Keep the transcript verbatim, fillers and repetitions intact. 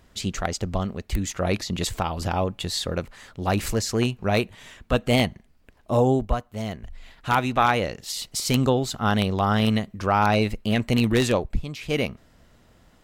He tries to bunt with two strikes and just fouls out just sort of lifelessly, right? But then, oh, but then, Javi Baez singles on a line drive. Anthony Rizzo pinch hitting.